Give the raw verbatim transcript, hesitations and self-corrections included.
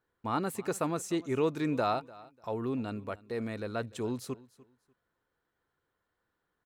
ಮಾನಸಿಕ ಸಮಸ್ಯೆ ಇರೋದ್ರಿಂದ ಅವ್ಳು ನನ್ ಬಟ್ಟೆ ಮೇಲೆಲ್ಲ ಜೊಲ್ಸು.